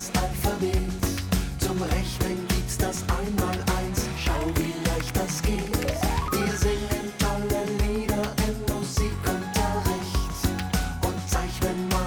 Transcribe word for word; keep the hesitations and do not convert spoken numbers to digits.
Alphabet. Zum Rechnen gibt's das Einmaleins. Schau, wie leicht das geht. Wir singen tolle Lieder im Musikunterricht und zeichnen mal